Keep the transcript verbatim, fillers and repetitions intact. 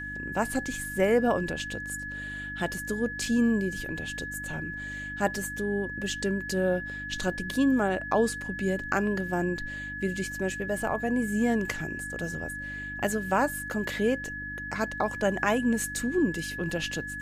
Was hat dich selber unterstützt? Hattest du Routinen, die dich unterstützt haben? Hattest du bestimmte Strategien mal ausprobiert, angewandt, wie du dich zum Beispiel besser organisieren kannst oder sowas? Also was konkret hat auch dein eigenes Tun dich unterstützt?